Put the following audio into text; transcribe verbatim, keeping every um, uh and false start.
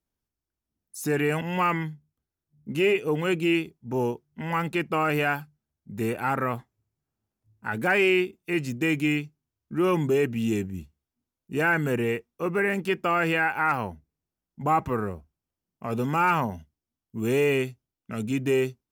sịrị nwa m, gị onwe gị bụ nwa nkịta ọhịa dị arọ. Agaghị ejide gị ruo mgbe ebighị ebi. Ya mere, obere nkịta ọhịa ahụ gbapụrụ, ọdụm ahụ wee nọgide